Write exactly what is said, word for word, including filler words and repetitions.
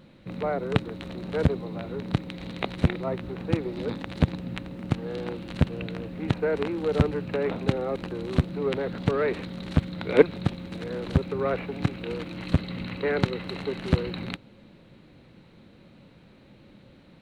flattered that he sent him a letter. He liked receiving it. And uh, he said he would undertake now to do an exploration. Good. And with the Russians, uh, canvass the situation.